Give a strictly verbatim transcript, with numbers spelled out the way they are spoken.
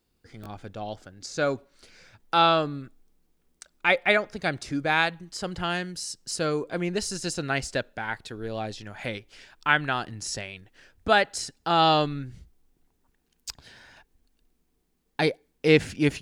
working off a dolphin. So um, I, I don't think I'm too bad sometimes. So, I mean, this is just a nice step back to realize, you know, hey, I'm not insane. But um, I if if